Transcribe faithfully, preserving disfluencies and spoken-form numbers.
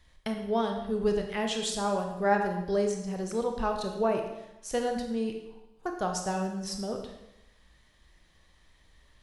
And one, who with an azure sow and graven and blazoned had his little pouch of white, said unto me, What dost thou in this mote?